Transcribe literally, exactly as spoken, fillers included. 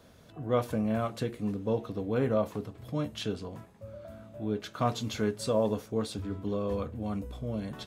roughing out, taking the bulk of the weight off with a point chisel, which concentrates all the force of your blow at one point